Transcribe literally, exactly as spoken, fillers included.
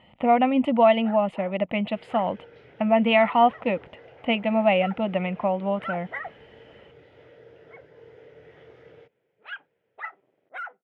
Throw them into boiling water with a pinch of salt, and when they are half cooked, take them away and put them in cold water.